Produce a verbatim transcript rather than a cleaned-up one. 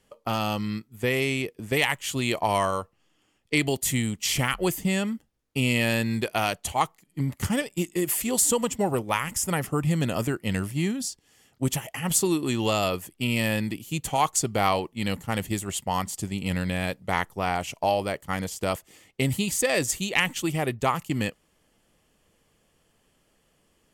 um, they they actually are able to chat with him and uh, talk. Kind of, it, it feels so much more relaxed than I've heard him in other interviews, which I absolutely love. And he talks about, you know, kind of his response to the internet, backlash, all that kind of stuff. And he says he actually had a document